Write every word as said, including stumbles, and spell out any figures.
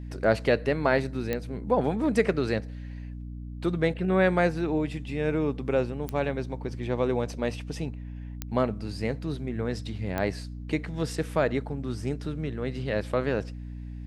Acho que é até mais de duzentos. Bom, vamos dizer que é duzentos. Tudo bem que não é mais... Hoje o dinheiro do Brasil não vale a mesma coisa que já valeu antes. Mas, tipo assim... Mano, duzentos milhões de reais. O que que você faria com duzentos milhões de reais? Fala a verdade.